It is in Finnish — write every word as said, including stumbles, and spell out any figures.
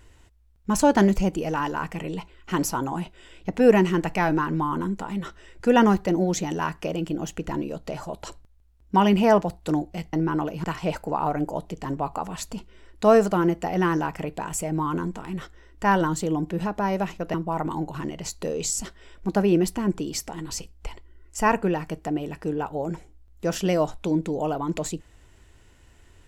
Mä soitan nyt heti eläinlääkärille, hän sanoi, ja pyydän häntä käymään maanantaina. Kyllä noitten uusien lääkkeidenkin olisi pitänyt jo tehota. Mä olin helpottunut, että mä en ole ihan hehkuva aurinko otti tämän vakavasti. Toivotaan, että eläinlääkäri pääsee maanantaina. Täällä on silloin pyhäpäivä, joten varma onko hän edes töissä, mutta viimeistään tiistaina sitten. Särkylääkettä meillä kyllä on, jos Leo tuntuu olevan tosi